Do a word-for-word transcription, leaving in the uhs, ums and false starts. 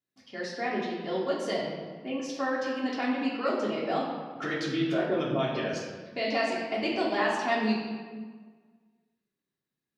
Care strategy, Bill Woodson. Thanks for taking the time to be grilled today, Bill. Great to be back on the podcast. Fantastic. I think the last time we